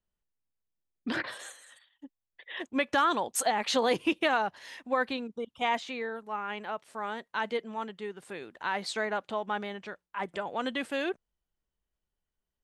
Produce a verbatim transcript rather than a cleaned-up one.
McDonald's, actually. Yeah, working the cashier line up front. I didn't want to do the food. I straight up told my manager, I don't want to do food.